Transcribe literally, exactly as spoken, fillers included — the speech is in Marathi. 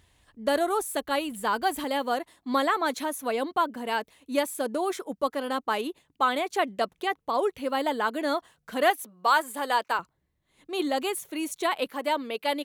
दररोज सकाळी जागं झाल्यावर मला माझ्या स्वयंपाकघरात या सदोष उपकरणापायी पाण्याच्या डबक्यात पाऊल ठेवायला लागणं खरंच बास झालं आता. मी लगेच फ्रीजच्या एखाद्या मेकॅनिकला